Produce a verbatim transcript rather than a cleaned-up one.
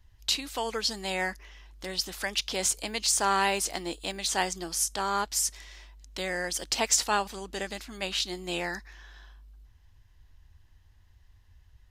two folders in there. There's the French Kiss image size and the image size no stops. There's a text file with a little bit of information in there.